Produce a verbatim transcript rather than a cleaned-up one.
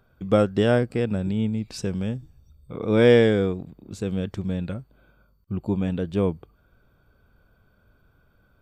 birthday yake na nini tuseme wewe useme tumeenda ulikuwa umeenda job